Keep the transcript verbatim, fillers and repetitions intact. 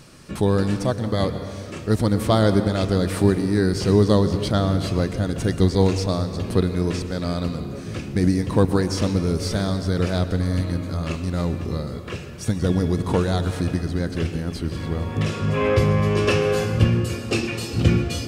For, and you're talking about Earth, Wind and Fire, they've been out there like forty years, so it was always a challenge to like kind of take those old songs and put a new little spin on them and maybe incorporate some of the sounds that are happening and um, you know, uh, things that went with the choreography, because we actually had dancers as well.